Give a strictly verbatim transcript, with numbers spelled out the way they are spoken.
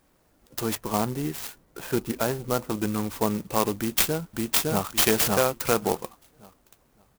Durch Brandýs führt die Eisenbahnverbindung von Pardubice nach Česká Třebová.